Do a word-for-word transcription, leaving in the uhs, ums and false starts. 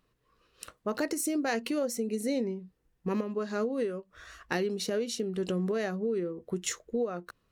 Wakati simba akiwa usingizini, mama mbweha huyo alimshawishi mtoto mbweha huyo kuchukua